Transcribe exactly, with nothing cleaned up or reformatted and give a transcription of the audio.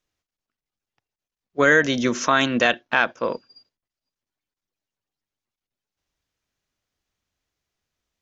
Where did you find that apple?